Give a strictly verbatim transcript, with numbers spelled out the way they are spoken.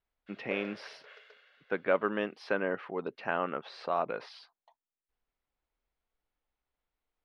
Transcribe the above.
Contains the government center for the town of Sodus.